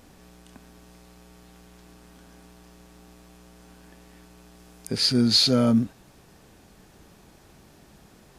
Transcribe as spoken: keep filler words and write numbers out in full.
This is um,